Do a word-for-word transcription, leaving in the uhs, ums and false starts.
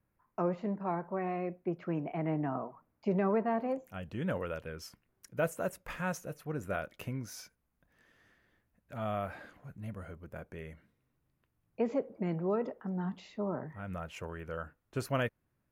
Ocean Parkway between N and O. Do you know where that is? I do know where that is. That's that's past, that's, what is that? Kings, uh, what neighborhood would that be? Is it Midwood? I'm not sure. I'm not sure either. Just when I